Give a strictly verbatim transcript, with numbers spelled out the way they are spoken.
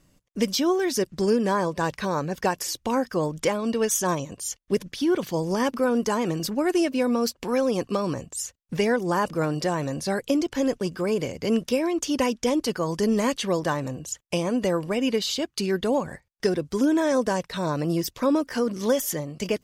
The jewelers at Blue Nile dot com have got sparkle down to a science with beautiful lab-grown diamonds worthy of your most brilliant moments. Their lab-grown diamonds are independently graded and guaranteed identical to natural diamonds, and they're ready to ship to your door. Go to Blue Nile dot com and use promo code LISTEN to get